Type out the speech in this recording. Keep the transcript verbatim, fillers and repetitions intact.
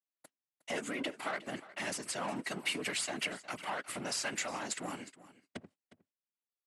Every department has its own computer center apart from the centralized one.